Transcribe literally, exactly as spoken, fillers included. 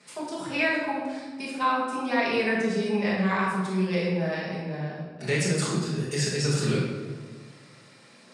Ik vond het toch heerlijk om die vrouw tien jaar eerder te zien en haar avonturen in... Uh, in uh... En deed ze het goed? Is, is dat gelukt?